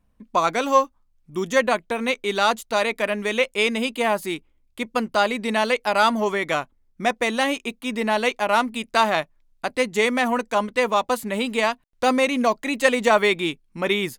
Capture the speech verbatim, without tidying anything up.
ਪਾਗਲ ਹੋ? ਦੂਜੇ ਡਾਕਟਰ ਨੇ ਇਲਾਜ ਤਾਰੇ ਕਰਨ ਵੇਲੇ ਇਹ ਨਹੀਂ ਕਿਹਾ ਸੀ ਕੀ ਪੰਤਾਲੀ ਦਿਨਾਂ ਲਈ ਆਰਾਮ ਹੋਵੇਗਾ। ਮੈਂ ਪਹਿਲਾਂ ਹੀ ਇੱਕੀ ਦਿਨਾਂ ਲਈ ਆਰਾਮ ਕੀਤਾ ਹੈ ਅਤੇ ਜੇ ਮੈਂ ਹੁਣ ਕੰਮ 'ਤੇ ਵਾਪਸ ਨਹੀਂ ਗਿਆ ਤਾਂ ਮੇਰੀ ਨੌਕਰੀ ਚਲੀ ਜਾਵੇਗੀ। ਮਰੀਜ਼